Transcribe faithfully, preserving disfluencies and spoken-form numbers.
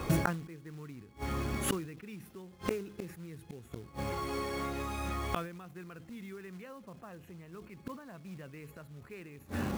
antes de morir. Soy de Cristo, Él es mi esposo. Además del martirio, el enviado papal señaló que toda la vida de estas mujeres